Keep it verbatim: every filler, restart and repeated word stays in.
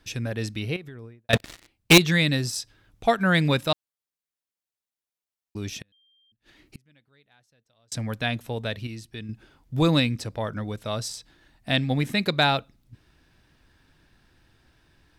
that is behaviorally, that Adrian is partnering with us solution. He's been a great asset to us, and we're thankful that he's been willing to partner with us. And when we think about